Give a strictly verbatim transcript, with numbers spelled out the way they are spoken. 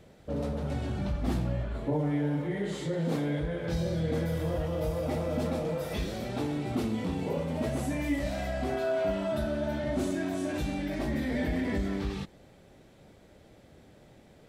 Twoje liczne